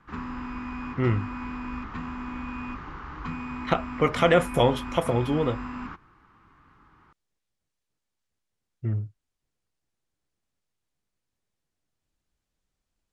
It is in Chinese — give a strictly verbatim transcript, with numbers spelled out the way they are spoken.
嗯，他不是他连房他房租呢？嗯